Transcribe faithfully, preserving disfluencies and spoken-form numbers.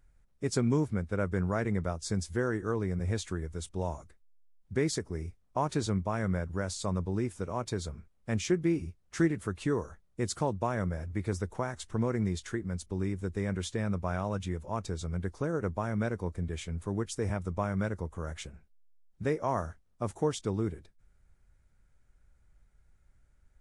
It's a movement that I've been writing about since very early in the history of this blog. Basically, Autism Biomed rests on the belief that autism, and should be, treated for cure. It's called biomed because the quacks promoting these treatments believe that they understand the biology of autism and declare it a biomedical condition for which they have the biomedical correction. They are, of course, deluded.